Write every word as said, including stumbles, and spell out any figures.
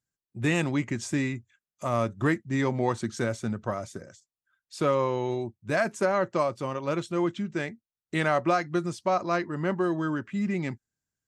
then we could see a great deal more success in the process. So that's our thoughts on it. Let us know what you think. In our Black Business Spotlight, remember, we're repeating